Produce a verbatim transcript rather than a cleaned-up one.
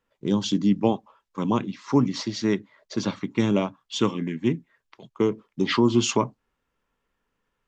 Et on se dit, bon, vraiment, il faut laisser ces, ces Africains-là se relever pour que les choses soient.